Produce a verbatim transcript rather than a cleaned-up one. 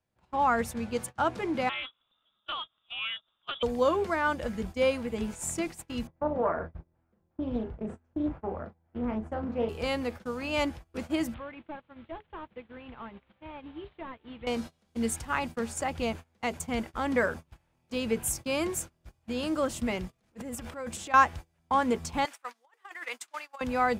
par, so he gets up and down the low round of the day with a sixty-four. He is T four behind Sungjae Im, the Korean, with his birdie putt from just off the green on ten. He shot even and is tied for second at ten under. David Skins, the Englishman, with his approach shot on the tenth from one hundred twenty-one yards